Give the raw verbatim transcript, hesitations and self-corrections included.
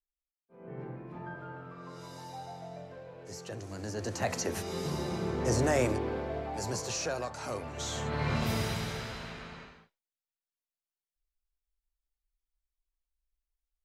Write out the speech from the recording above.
This gentleman is a detective. His name is Mister Sherlock Holmes.